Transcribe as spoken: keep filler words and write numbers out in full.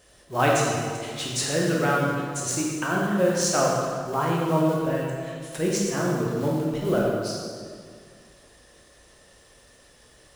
Lighting it, she turned around to see Anne herself lying on the bed, face downward among the pillows.